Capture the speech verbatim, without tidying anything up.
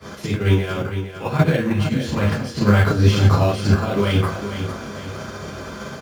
figuring out, well, how do I reduce my customer acquisition costs and how do I